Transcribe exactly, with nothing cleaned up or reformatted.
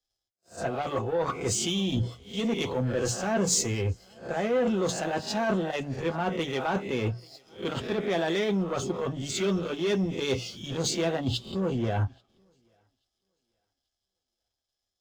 Salvar los bosques, sí, tiene que conversarse, traerlos a la charla entre mate y debate, que nos trepe a la lengua su condición doliente y no se hagan historia.